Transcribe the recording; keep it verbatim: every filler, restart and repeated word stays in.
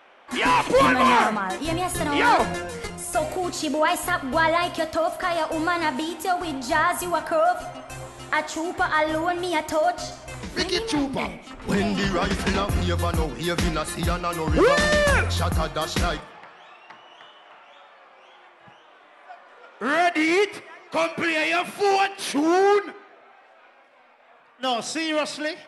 Yeah, boy, normal. You me say no. Yo. So coochie boy, stop go like you tough. Cause your woman a beat you with jazz, you a curve. A trooper alone, me a touch. Big it trooper. When the rifle up, never know. Wave in a sea and a no river. Shot a dash like. Ready it? Come play your phone tune. No, seriously.